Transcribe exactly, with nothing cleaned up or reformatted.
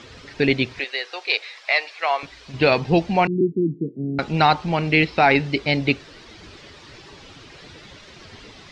actually decreases. Okay, and from the Bhuk Mandir to uh, Nath Mandir size and